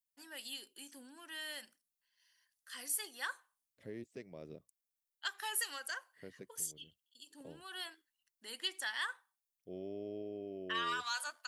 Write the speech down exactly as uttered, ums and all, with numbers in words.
아니면 이, 이 동물은 갈색이야? 갈색 맞아. 아, 갈색 맞아? 갈색 혹시 동물이야. 이 어. 동물은 네 글자야? 아, 오. 맞았다.